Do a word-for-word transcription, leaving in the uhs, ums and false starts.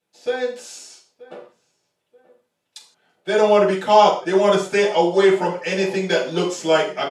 Saints, they don't want to be caught. They want to stay away from anything that looks like a